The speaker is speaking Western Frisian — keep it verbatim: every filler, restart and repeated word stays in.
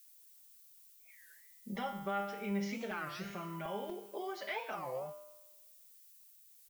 Dat bart yn 'e sitewaasje fan no oars ek al.